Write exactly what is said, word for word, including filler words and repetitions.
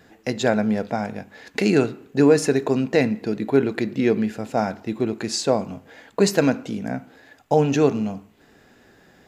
è già la mia paga, che io devo essere contento di quello che Dio mi fa fare, di quello che sono. Questa mattina ho un giorno